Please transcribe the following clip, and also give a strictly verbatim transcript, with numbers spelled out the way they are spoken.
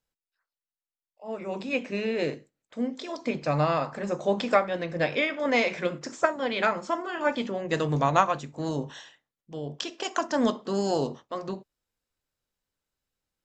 어, 여기에 그 돈키호테 있잖아. 그래서 거기 가면은 그냥 일본의 그런 특산물이랑 선물하기 좋은 게 너무 많아가지고 뭐 키캣 같은 것도 막